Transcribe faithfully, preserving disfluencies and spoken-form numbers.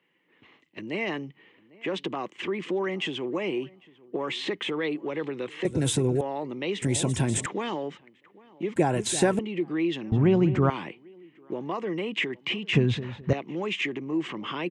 And then, just about three, four inches away, or six or eight, whatever the thickness of the wall and the masonry, sometimes twelve, you've got it seventy degrees and really dry. Well, Mother Nature teaches that moisture to move from high